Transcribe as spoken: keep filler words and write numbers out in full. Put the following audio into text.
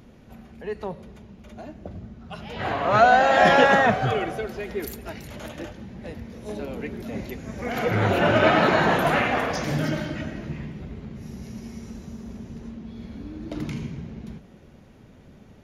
Ready to? Eh? Ah. Sorry, sorry, thank you. Sorry, thank you.